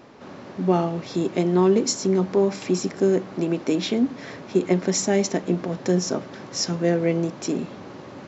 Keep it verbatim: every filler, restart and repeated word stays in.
While he acknowledged Singapore's physical limitations, he emphasised the importance of sovereignty